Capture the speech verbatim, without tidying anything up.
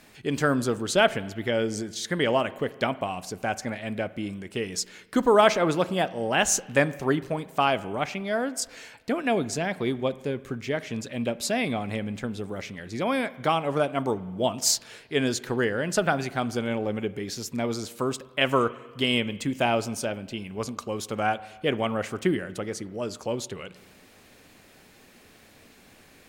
in terms of receptions, because it's just going to be a lot of quick dump-offs if that's going to end up being the case. Cooper Rush, I was looking at less than three point five rushing yards. Don't know exactly what the projections end up saying on him in terms of rushing yards. He's only gone over that number once in his career, and sometimes he comes in on a limited basis, and that was his first ever game in two thousand seventeen. Wasn't close to that. He had one rush for two yards, so I guess he was close to it.